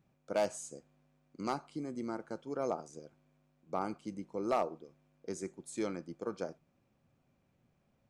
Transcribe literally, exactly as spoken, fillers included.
presse, macchine di marcatura laser, banchi di collaudo, esecuzione di progetti,